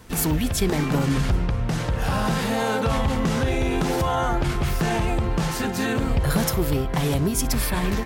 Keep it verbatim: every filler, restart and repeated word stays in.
son huitième album. Retrouvez I Am Easy to Find